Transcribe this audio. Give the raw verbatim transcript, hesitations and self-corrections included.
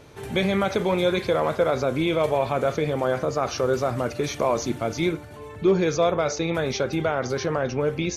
به همت بنیاد کرامت رضوی و با هدف حمایت از افشار زحمتکش و آسیب‌پذیر، دو هزار بسته معیشتی به ارزش مجموع بیست